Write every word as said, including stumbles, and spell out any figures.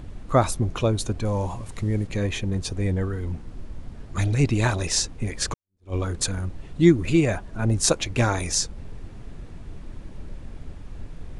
Craftsman closed the door of communication into the inner room. "My Lady Alice," he exclaimed in a low tone. "You here, and in such a guise!"